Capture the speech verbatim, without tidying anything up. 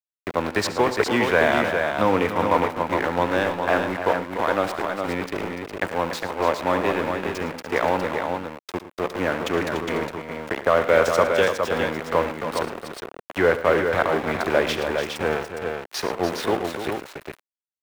on the Discord, but usually I am. Normally if I'm on my computer I'm on there, and we've got quite a nice little community. Everyone's sort of like-minded and wanting to get on and get on and talk, you know, enjoy talking, talking pretty diverse subjects. I mean, we've gone from sort of U F O, pattern mutilation, to sort of all sorts of